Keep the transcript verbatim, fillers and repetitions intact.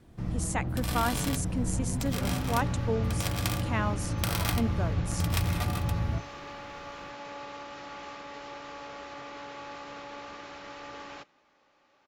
His sacrifices consisted of white bulls, cows, and goats.